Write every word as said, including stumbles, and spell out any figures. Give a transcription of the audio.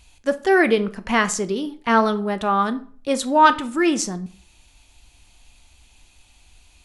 The third incapacity, Allen went on, is want of reason.